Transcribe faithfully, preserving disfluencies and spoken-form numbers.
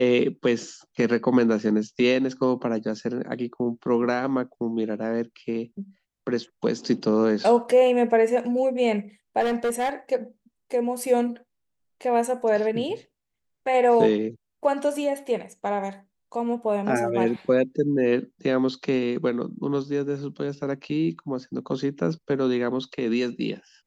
Eh, pues, ¿qué recomendaciones tienes como para yo hacer aquí como un programa, como mirar a ver qué presupuesto y todo eso? Ok, me parece muy bien. Para empezar, qué, qué emoción que vas a poder venir, pero Sí. ¿cuántos días tienes para ver cómo podemos A armar? ver, voy a tener, digamos que, bueno, unos días de esos voy a estar aquí como haciendo cositas, pero digamos que diez días.